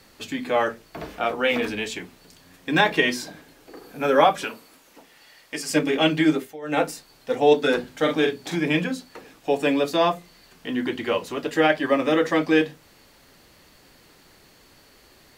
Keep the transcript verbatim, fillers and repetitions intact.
streetcar, uh, rain is an issue. In that case, another option is to simply undo the four nuts that hold the trunk lid to the hinges. Whole thing lifts off and you're good to go. So at the track you run without a trunk lid,